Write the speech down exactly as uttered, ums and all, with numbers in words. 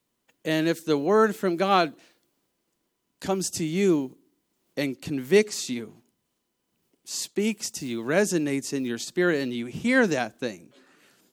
And if the word from God comes to you and convicts you, speaks to you, resonates in your spirit, and you hear that thing,